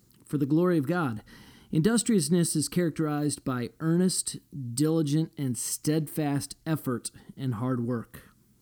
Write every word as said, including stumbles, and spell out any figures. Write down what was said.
for the glory of God. Industriousness is characterized by earnest, diligent, and steadfast effort and hard work.